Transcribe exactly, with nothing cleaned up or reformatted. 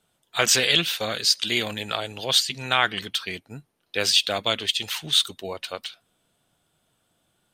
Als er elf war, ist Leon in einen rostigen Nagel getreten, der sich dabei durch den Fuß gebohrt hat.